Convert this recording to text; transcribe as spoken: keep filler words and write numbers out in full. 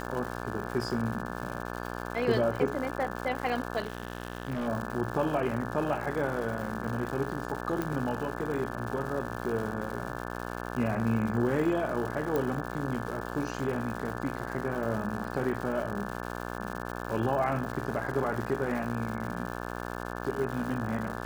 آه، كده تحس إن أيوه، تبقى تحس إن أنت بتعمل حاجة مختلفة. اه وتطلع يعني تطلع حاجة جمالية. طب انت بتفكري ان الموضوع كده يبقى مجرد آه، يعني هواية او حاجة، ولا ممكن يبقى تخش يعني كفيك حاجة محترفة، او والله اعلم ممكن تبقى حاجة بعد كده يعني تقرن منها يعني